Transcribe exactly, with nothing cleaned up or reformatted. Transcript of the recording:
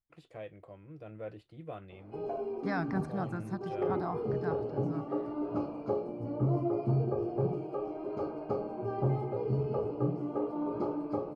Möglichkeiten kommen, dann werde ich die wahrnehmen. Ja, ganz genau, das Und hatte ich gerade auch ähm, gedacht. Also,